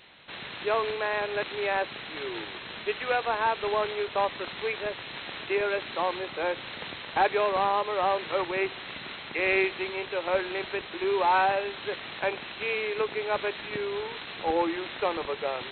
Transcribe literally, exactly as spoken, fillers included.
Young man, let me ask you, did you ever have the one you thought the sweetest, dearest on this earth, have your arm around her waist, gazing into her limpid blue eyes, and she looking up at you? Oh, you son of a gun.